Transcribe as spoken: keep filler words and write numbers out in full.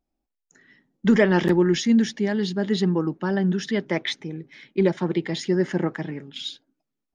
Durant la Revolució Industrial es va desenvolupar la indústria tèxtil i la fabricació de ferrocarrils.